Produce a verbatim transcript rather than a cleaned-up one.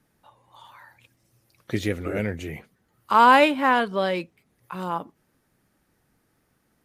Lord. Because you have no energy. I had like, um,